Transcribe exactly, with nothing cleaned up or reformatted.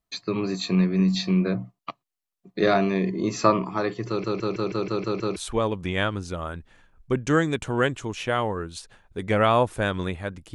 Açtığımız için evin içinde. Yani insan hareket swell of the Amazon, but during the torrential showers, the Garral family had to keep